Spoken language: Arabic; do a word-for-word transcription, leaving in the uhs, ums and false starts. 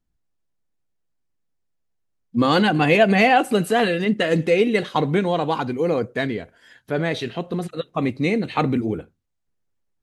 ما انا ما هي ما هي اصلا سهله، لان انت انت قايل لي الحربين ورا بعض، الاولى والثانيه. فماشي، نحط مثلا رقم اتنين الحرب الاولى.